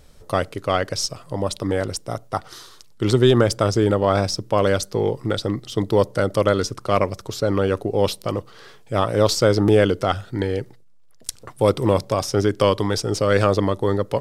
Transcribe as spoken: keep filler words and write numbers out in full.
kaikki kaikessa omasta mielestä, että kyllä se viimeistään siinä vaiheessa paljastuu ne sen, sun tuotteen todelliset karvat, kun sen on joku ostanut. Ja jos ei se miellytä, niin voit unohtaa sen sitoutumisen. Se on ihan sama, kuinka